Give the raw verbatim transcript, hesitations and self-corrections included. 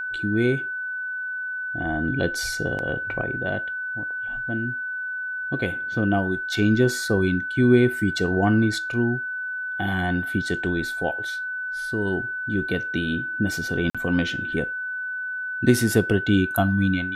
Q A, and let's uh, try that. What will happen? Okay, so now it changes. So in Q A, feature one is true and feature two is false. So you get the necessary information here. This is a pretty convenient